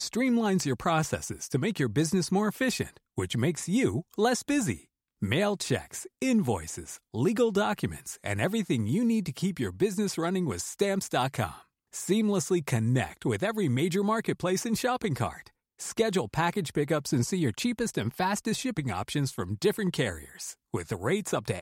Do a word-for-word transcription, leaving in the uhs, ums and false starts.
streamlines your processes to make your business more efficient, which makes you less busy. Mail checks, invoices, legal documents, and everything you need to keep your business running with Stamps dot com. Seamlessly connect with every major marketplace and shopping cart. Schedule package pickups and see your cheapest and fastest shipping options from different carriers, with rates up to